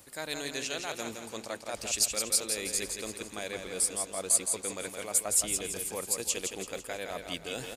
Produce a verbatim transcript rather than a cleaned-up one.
pe care noi deja le avem contractate și sperăm să le executăm cât mai repede, să nu apară sincope, mă refer la stațiile de forță, cele cu încărcare rapidă.